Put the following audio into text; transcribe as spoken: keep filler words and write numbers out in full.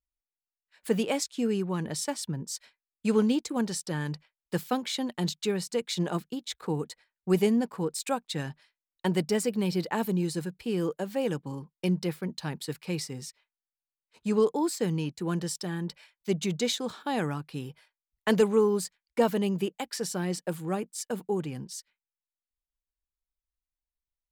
For the S Q E one assessments, you will need to understand the function and jurisdiction of each court within the court structure and the designated avenues of appeal available in different types of cases. You will also need to understand the judicial hierarchy and the rules governing the exercise of rights of audience.